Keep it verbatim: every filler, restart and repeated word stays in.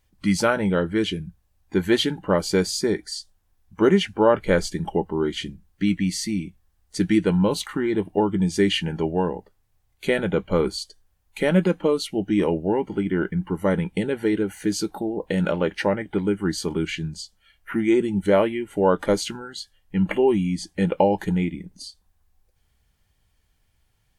Designing Our Vision, The Vision Process six, British Broadcasting Corporation, B B C, to be the most creative organization in the world. Canada Post. Canada Post will be a world leader in providing innovative physical and electronic delivery solutions, creating value for our customers, employees, and all Canadians.